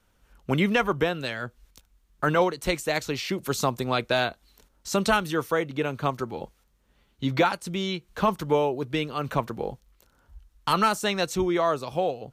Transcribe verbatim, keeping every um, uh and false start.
When you've never been there or know what it takes to actually shoot for something like that, sometimes you're afraid to get uncomfortable. You've got to be comfortable with being uncomfortable. I'm not saying that's who we are as a whole,